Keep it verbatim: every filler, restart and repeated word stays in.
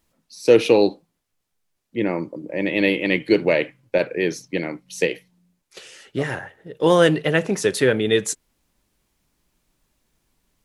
social, you know, in, in a in a good way that is, you know, safe. Yeah. Well, and, and I think so too. I mean, it's